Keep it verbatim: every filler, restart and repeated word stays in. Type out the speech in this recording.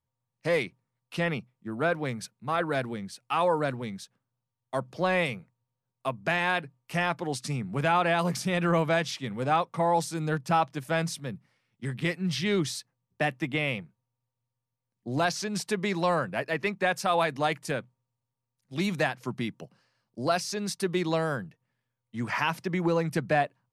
Hey, Kenny, your Red Wings, my Red Wings, our Red Wings are playing a bad Capitals team without Alexander Ovechkin, without Karlsson, their top defenseman. You're getting juice. Bet the game. Lessons to be learned. I, I think that's how I'd like to leave that for people. Lessons to be learned. You have to be willing to bet